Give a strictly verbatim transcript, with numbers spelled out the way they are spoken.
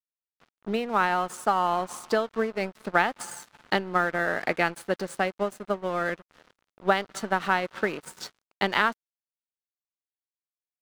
Meanwhile, Saul, still breathing threats and murder against the disciples of the Lord, went to the high priest and asked